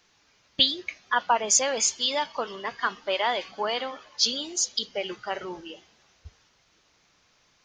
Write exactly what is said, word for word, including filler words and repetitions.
Pink aparece vestida con una campera de cuero, jeans y peluca rubia.